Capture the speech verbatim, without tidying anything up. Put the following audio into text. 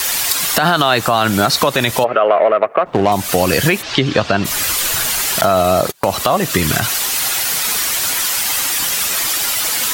Tähän aikaan myös kotini kohdalla oleva katulamppu oli rikki, joten öö, kohta oli pimeä.